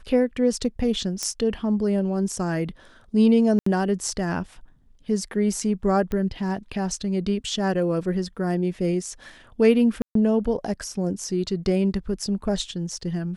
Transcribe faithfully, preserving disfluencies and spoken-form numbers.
characteristic patients stood humbly on one side, leaning on the knotted staff, his greasy, broad-brimmed hat casting a deep shadow over his grimy face, waiting for noble excellency to deign to put some questions to him.